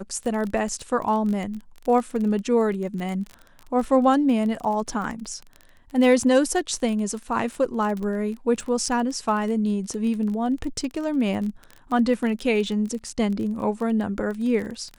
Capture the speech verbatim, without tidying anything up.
that are best for all men, or for the majority of men, or for one man at all times. And there is no such thing as a five-foot library which will satisfy the needs of even one particular man on different occasions extending over a number of years.